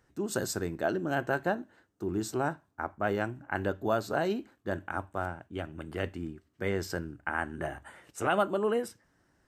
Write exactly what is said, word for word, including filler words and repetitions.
Itu saya seringkali mengatakan, tulislah apa yang Anda kuasai dan apa yang menjadi passion Anda. Selamat menulis.